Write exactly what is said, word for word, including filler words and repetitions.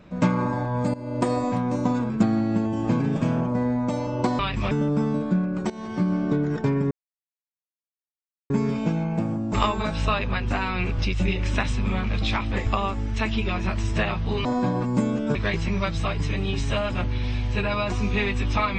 Our website went down due to the excessive amount of traffic. Our techie guys had to stay up all night migrating the website to a new server, so there were some periods of time